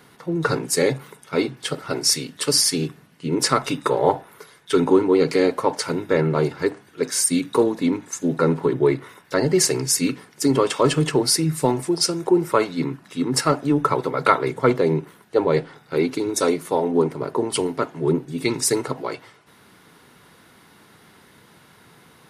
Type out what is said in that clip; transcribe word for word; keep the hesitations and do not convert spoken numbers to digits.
通勤者喺出行時出示檢測結果，儘管每日嘅確診病例喺歷史高點附近徘徊，但一啲城市正在採取措施放寬新冠肺炎檢測要求同埋隔離規定，因為喺經濟放緩同埋公眾不滿已經升級為